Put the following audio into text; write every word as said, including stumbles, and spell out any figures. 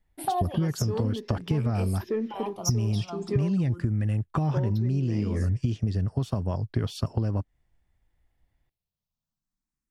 tuhatyhdeksäntoista keväällä, niin neljänkymmenenkahden miljoonan ihmisen osavaltiossa oleva